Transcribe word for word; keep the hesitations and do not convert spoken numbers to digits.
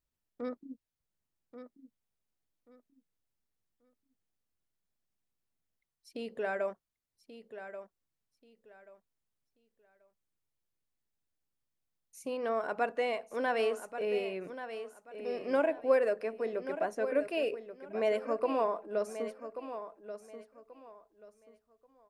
Ujú, ujú, ujú. Sí, claro, sí, claro, sí, claro, sí, claro. Sí, no, aparte, una Sí, no, vez, aparte, eh, una vez, n- no eh, una vez, recuerdo qué fue eh, lo que no pasó, creo recuerdo qué fue que lo que me pasó, dejó creo que como los me sus... dejó como los sus...